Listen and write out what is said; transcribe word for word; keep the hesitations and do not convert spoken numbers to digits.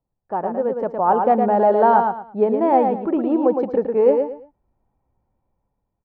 கறந்து வச்ச பால் கேன் மேல எல்லாம் என்ன இப்படி ஈ மொச்சிட்டு இருக்கு?